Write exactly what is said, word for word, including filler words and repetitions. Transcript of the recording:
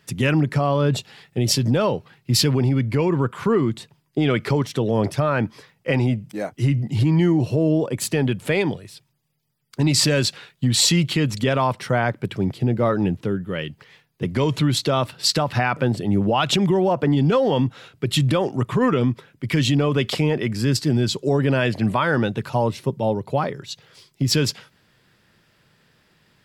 to get him to college? And he said, no. He said when he would go to recruit, you know, he coached a long time, and he yeah. he he knew whole extended families. And he says, you see kids get off track between kindergarten and third grade. They go through stuff, stuff happens, and you watch them grow up, and you know them, but you don't recruit them because you know they can't exist in this organized environment that college football requires. He says,